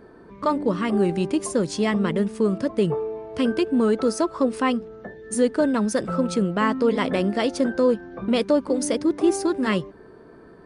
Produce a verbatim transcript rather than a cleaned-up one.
Con của hai người vì thích Sở Chi An mà đơn phương thất tình. Thành tích mới tuột dốc không phanh. Dưới cơn nóng giận không chừng ba tôi lại đánh gãy chân tôi, mẹ tôi cũng sẽ thút thít suốt ngày.